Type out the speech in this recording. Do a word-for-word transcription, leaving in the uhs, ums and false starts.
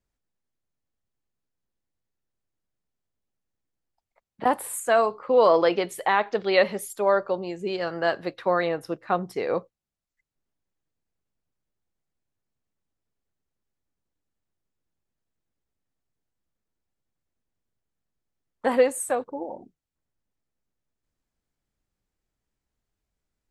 That's so cool. Like it's actively a historical museum that Victorians would come to. That is so cool.